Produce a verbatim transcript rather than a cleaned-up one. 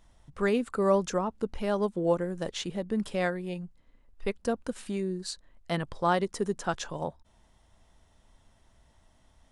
The brave girl dropped the pail of water that she had been carrying, picked up the fuse, and applied it to the touch hole.